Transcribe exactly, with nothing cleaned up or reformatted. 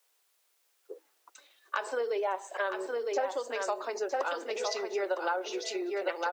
Absolutely, yes. Um, Absolutely, TeleTools yes. makes all kinds of um, interesting gear that allows you to connect